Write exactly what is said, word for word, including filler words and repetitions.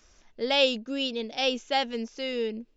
lay green in A seven soon.